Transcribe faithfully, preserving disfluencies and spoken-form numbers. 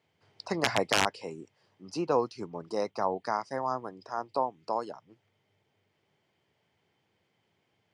聽日係假期，唔知道屯門嘅舊咖啡灣泳灘多唔多人？